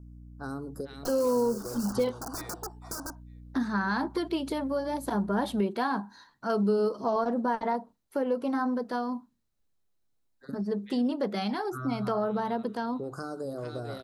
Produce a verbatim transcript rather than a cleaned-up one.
काम कर। तो जब हाँ तो टीचर बोला शाबाश बेटा, अब और बारह फलों के नाम बताओ। मतलब तीन ही बताए ना उसने, तो और बारह बताओ। वो खा गया होगा।